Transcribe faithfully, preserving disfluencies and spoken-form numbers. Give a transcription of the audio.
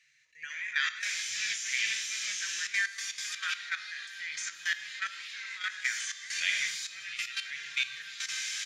They don't found us in the state, so we're here to talk about that today. So welcome to the podcast. Thank you. It's great to be here.